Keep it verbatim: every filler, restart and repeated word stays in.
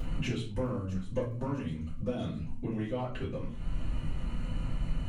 just burn, but burning then when we got to them.